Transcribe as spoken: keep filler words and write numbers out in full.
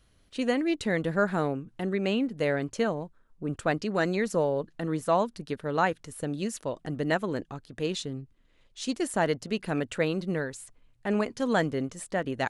She then returned to her home and remained there until, when twenty-one years old and resolved to give her life to some useful and benevolent occupation, she decided to become a trained nurse and went to London to study that